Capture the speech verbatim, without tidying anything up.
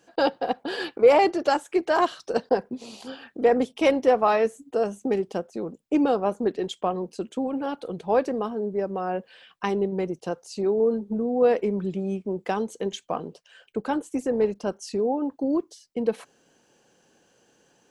Wer hätte das gedacht? Wer mich kennt, der weiß, dass Meditation immer was mit Entspannung zu tun hat. Und heute machen wir mal eine Meditation nur im Liegen, ganz entspannt. Du kannst diese Meditation gut in der